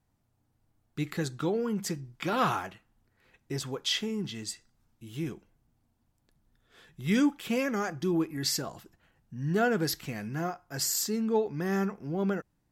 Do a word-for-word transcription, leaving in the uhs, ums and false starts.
Because going to God is what changes you. You cannot do it yourself. None of us can. Not a single man, woman,